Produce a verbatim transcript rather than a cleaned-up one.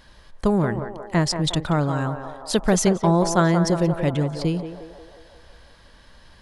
Thorn? Asked Mister Carlyle, suppressing all signs of incredulity.